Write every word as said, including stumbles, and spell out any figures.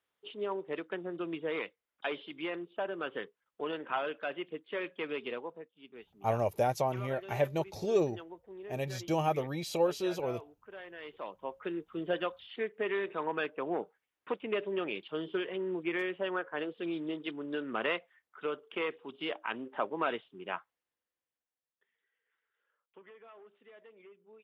신형 대륙간 탄도미사일 아이씨비엠 사르맛을 오는 가을까지 배치할 계획이라고 밝히기도 했습니다. I don't know if that's on here. I have no clue, and I just don't have the resources or the. 우크라이나에서 더 큰 군사적 실패를 경험할 경우 푸틴 대통령이 전술 핵무기를 사용할 가능성이 있는지 묻는 말에 그렇게 보지 않다고 말했습니다. 독일과 오스트리아 등 일부